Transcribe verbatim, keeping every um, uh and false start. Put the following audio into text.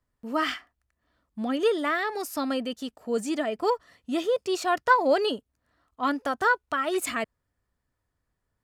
वाह! मैले लामो समयदेखि खोजिरहेको यही टी सर्ट त हो नि। अन्ततः पाइछाडेँ।